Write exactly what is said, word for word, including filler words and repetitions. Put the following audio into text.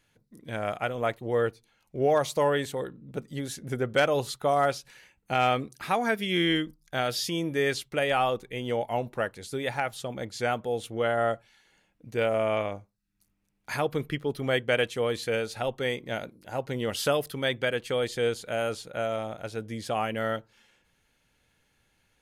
uh, I don't like the word war stories, or but use the, the battle scars. Um, how have you uh, seen this play out in your own practice? Do you have some examples where the helping people to make better choices, helping uh, helping yourself to make better choices as uh, as a designer?